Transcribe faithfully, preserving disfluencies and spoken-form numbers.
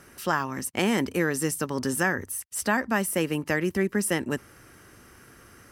flowers, and irresistible desserts. Start by saving thirty-three percent with